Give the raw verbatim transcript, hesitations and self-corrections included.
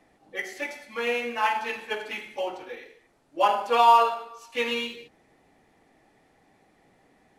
It's sixth of May nineteen fifty-four today. One tall, skinny,